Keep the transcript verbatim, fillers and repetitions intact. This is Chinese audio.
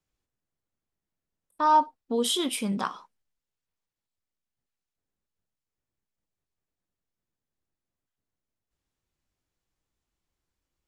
它不是群岛，